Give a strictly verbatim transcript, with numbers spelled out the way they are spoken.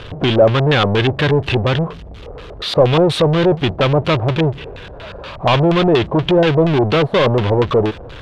ପିଲାମାନେ ଆମେରିକାରେ ଥିବାରୁ ସମୟ ସମୟରେ ପିତାମାତା ଭାବେ ଆମେମାନେ ଏକୁଟିଆ ଏବଂ ଉଦାସ ଅନୁଭବ କରୁ।